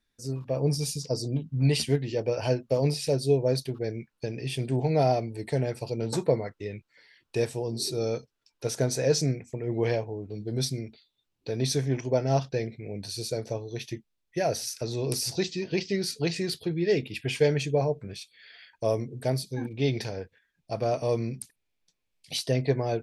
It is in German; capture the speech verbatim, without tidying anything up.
Also bei uns ist es, also n- nicht wirklich, aber halt bei uns ist es halt so, weißt du, wenn, wenn ich und du Hunger haben, wir können einfach in den Supermarkt gehen, der für uns äh, das ganze Essen von irgendwo herholt und wir müssen da nicht so viel drüber nachdenken und es ist einfach richtig, ja, es ist, also es ist richtig, richtiges, richtiges Privileg. Ich beschwere mich überhaupt nicht. Ähm, ganz im Gegenteil. Aber ähm, ich denke mal,